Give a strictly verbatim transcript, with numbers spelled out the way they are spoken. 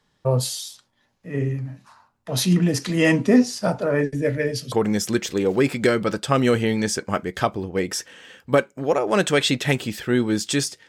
los eh, posibles clientes a través de redes sociales. Recording this literally a week ago. By the time you're hearing this, it might be a couple of weeks. But what I wanted to actually take you through was just